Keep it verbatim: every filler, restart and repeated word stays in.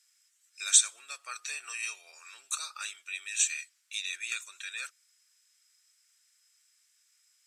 La segunda parte no llegó nunca a imprimirse y debía contener